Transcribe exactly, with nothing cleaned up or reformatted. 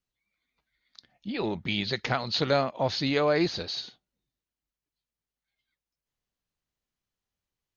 You'll be the counselor of the Oasis.